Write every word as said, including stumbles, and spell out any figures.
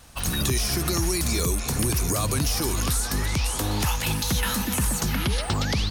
to Sugar Radio with Robin Schulz. Robin Schulz.